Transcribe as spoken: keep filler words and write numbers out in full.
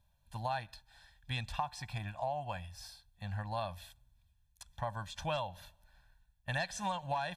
Delight, be intoxicated always in her love. Proverbs twelve. An excellent wife